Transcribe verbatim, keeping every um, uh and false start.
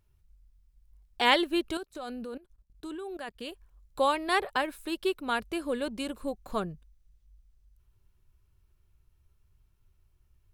Alvito চন্দন তুলুঙ্গাকে corner আর free kick মারতে হল দীর্ঘক্ষণ